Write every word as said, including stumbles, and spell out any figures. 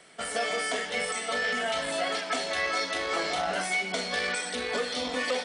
Você disse não tem graça. Amar assim, foi tudo tão